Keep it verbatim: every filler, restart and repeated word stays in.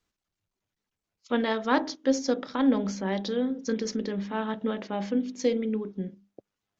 Von der Watt bis zur Brandungsseite sind es mit dem Fahrrad nur etwa fünfzehn Minuten.